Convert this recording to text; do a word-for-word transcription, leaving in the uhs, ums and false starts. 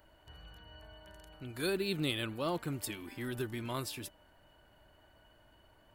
Good evening and welcome to Here There Be Monsters